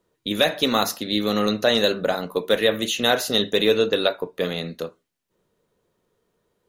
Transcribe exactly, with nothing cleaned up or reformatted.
I vecchi maschi vivono lontani dal branco per riavvicinarsi nel periodo dell'accoppiamento.